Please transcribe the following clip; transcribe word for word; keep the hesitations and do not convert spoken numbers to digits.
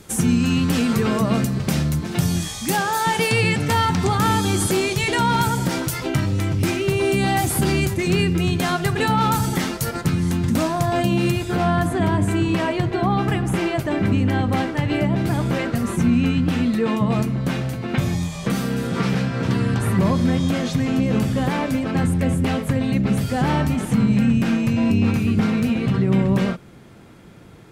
Синий лед горит, как пламя, синий лед. И если ты в меня влюблен, твои глаза сияют добрым светом. Виноват, наверное, в этом синий лед. Словно нежными руками нас коснется лепестками синий лед.